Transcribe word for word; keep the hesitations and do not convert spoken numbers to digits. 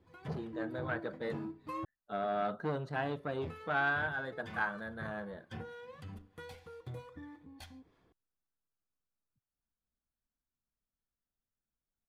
ชิงกันไม่ว่าจะเป็นเอ่อเครื่องใช้ไฟฟ้าอะไรต่างๆนานาเนี่ย